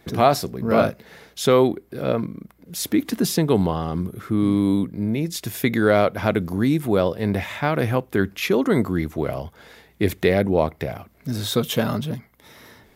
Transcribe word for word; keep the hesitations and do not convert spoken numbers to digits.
Possibly, right. But so um, speak to the single mom who needs to figure out how to grieve well and how to help their children grieve well if dad walked out. This is so challenging.